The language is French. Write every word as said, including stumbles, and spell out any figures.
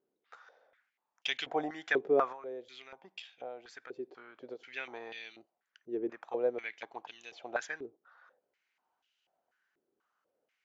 quelques polémiques un peu avant les Jeux Olympiques. Euh, je ne sais pas si te, tu te souviens, mais il y avait des problèmes avec la contamination de la Seine.